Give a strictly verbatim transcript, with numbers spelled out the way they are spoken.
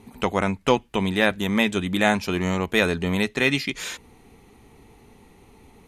quarantotto miliardi e mezzo di bilancio dell'Unione Europea del duemilatredici,